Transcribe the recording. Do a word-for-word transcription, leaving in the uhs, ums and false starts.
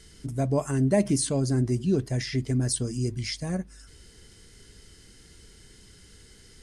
و با اندکی سازندگی و تشریک مساعی بیشتر